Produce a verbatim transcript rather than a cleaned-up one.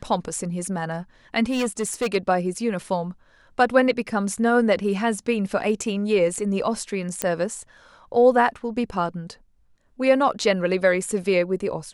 pompous in his manner, and he is disfigured by his uniform, but when it becomes known that he has been for eighteen years in the Austrian service, all that will be pardoned. We are not generally very severe with the Austrians.